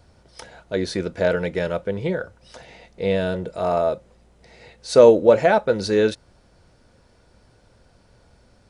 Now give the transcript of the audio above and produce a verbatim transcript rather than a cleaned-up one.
Uh, you see the pattern again up in here. And uh, so what happens is